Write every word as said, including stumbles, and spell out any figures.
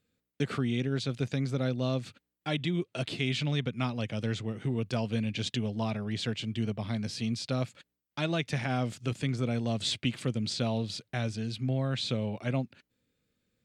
the creators of the things that I love. I do occasionally, but not like others who, who will delve in and just do a lot of research and do the behind the scenes stuff. I like to have the things that I love speak for themselves as is more. So I don't,